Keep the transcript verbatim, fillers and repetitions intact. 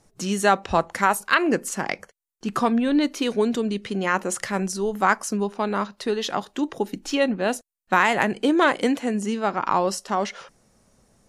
dieser Podcast angezeigt. Die Community rund um die Piñatas kann so wachsen, wovon natürlich auch du profitieren wirst, weil ein immer intensiverer Austausch